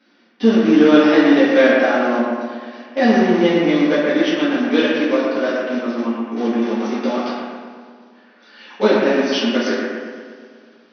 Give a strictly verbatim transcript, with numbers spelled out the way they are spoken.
Többiről hegyre feltállam. Ezen gyengén be kell ismernem, görög hivattal lehetünk azon, hol bírom az italt. Olyan természetesen beszélek.